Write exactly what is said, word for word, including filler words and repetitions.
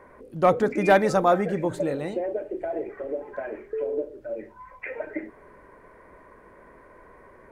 Doctor Tijani समावी की books ले लें।